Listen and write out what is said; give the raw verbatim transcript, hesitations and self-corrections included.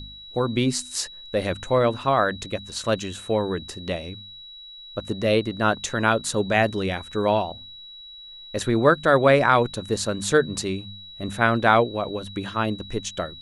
Poor beasts, they have toiled hard to get the sledges forward today. But the day did not turn out so badly after all. As we worked our way out of this uncertainty and found out what was behind the pitch dark